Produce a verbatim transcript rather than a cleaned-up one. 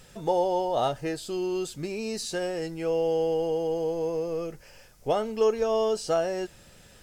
Amo a Jesús mi Señor, cuán gloriosa es